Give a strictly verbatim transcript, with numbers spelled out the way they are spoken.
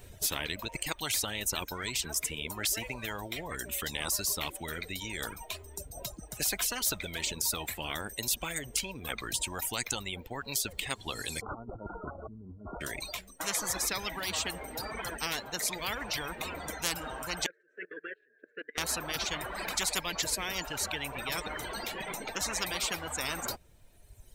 Sided with the Kepler Science Operations team receiving their award for NASA Software of the Year. The success of the mission so far inspired team members to reflect on the importance of Kepler in the context of human history. This is a celebration uh, that's larger than, than just a single mission, just a NASA mission, just a bunch of scientists getting together. This is a mission that's A N S A.